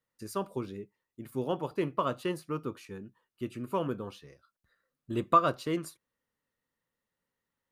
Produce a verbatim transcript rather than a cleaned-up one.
C'est sans projet, il faut remporter une Parachain Slot Auction, qui est une forme d'enchère. Les Parachains